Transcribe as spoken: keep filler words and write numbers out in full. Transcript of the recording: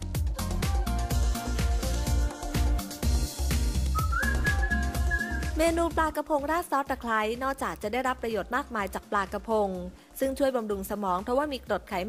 เมนูปลากระพงราดซอสตะไคร้นอกจากจะได้รับประโยชน์มากมายจากปลากระพงซึ่งช่วยบำรุงสมองเพราะว่ามีกรดไข